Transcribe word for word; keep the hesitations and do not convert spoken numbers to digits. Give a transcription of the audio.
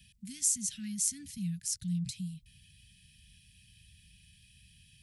"This is Hyacinthia," exclaimed he.